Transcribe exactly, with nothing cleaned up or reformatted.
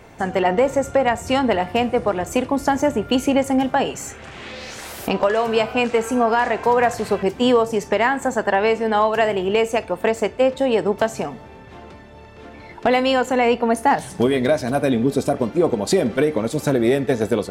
ante la desesperación de la gente por las circunstancias difíciles en el país. En Colombia, gente sin hogar recobra sus objetivos y esperanzas a través de una obra de la iglesia que ofrece techo y educación. Hola amigos, hola Eddie, ¿cómo estás? Muy bien, gracias Natalie, un gusto estar contigo como siempre y con nuestros televidentes desde los